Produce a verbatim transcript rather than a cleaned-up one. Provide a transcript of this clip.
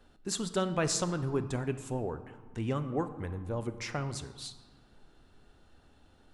This was done by someone who had darted forward, the young workman in velvet trousers.